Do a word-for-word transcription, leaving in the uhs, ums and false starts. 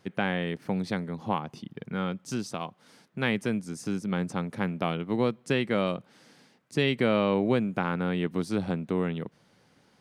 带风向跟话题的。那至少那一阵子是蛮常看到的。不过这个这个问答呢，也不是很多人有。